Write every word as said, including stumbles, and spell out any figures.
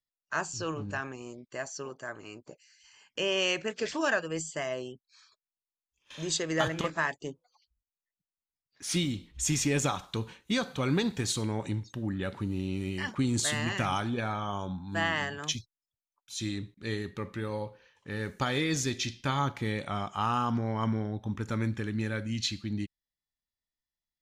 Mm. Assolutamente, assolutamente. E perché tu ora dove sei? Dicevi dalle mie Attu- parti. Sì, sì, sì, esatto. Io attualmente sono in Puglia, quindi Ah, qui in Sud bene, Italia, mm, bello. ci- sì, è proprio eh, paese, città che ah, amo, amo completamente le mie radici, quindi